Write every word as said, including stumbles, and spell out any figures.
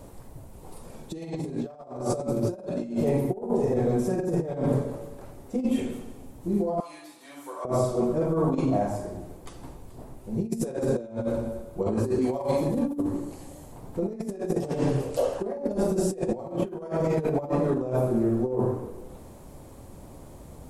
James and John, the sons of Zebedee, came forth to him and said to him, Teacher, we want you to do for us whatever we ask of you. And he said to them, What is it you want me to do for you? Then they said to him, Grant us to sit, one at your right hand and one at your left in your glory.